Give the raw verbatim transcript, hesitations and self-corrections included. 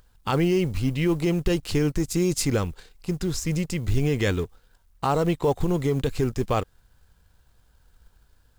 আমি এই ভিডিও গেমটাই খেলতে চেয়েছিলাম কিন্তু সিডিটি ভেঙে গেল। আর আমি কখনো গেমটা খেলতে পারবো না।